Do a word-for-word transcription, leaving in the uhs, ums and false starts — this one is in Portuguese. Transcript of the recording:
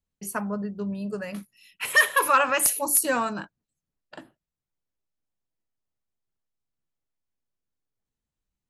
sábado e domingo, né? Bora ver se funciona.